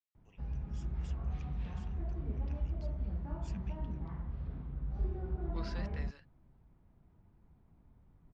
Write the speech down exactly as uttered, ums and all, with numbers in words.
Por impulso, você pode mudar sua vida completamente. Sabia? Com certeza.